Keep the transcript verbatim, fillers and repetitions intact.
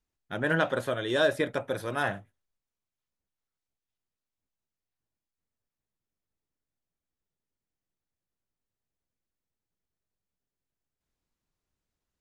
Al menos la personalidad de ciertos personajes.